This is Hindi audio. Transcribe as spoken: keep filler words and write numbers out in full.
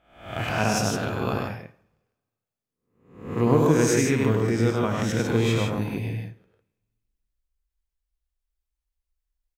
अठारह साल का हुआ है। रोहन को वैसे कि बर्थडे और पार्टी का कोई शौक नहीं है।